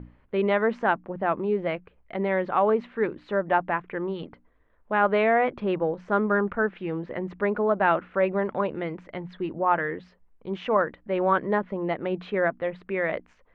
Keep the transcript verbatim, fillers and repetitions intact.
They never sup without music, and there is always fruit served up after meat. While they are at table, some burn perfumes and sprinkle about fragrant ointments and sweet waters. In short, they want nothing that may cheer up their spirits.